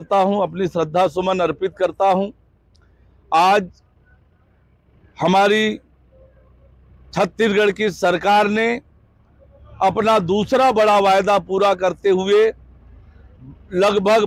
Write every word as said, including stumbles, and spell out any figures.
करता हूं, अपनी श्रद्धा सुमन अर्पित करता हूं। आज हमारी छत्तीसगढ़ की सरकार ने अपना दूसरा बड़ा वायदा पूरा करते हुए लगभग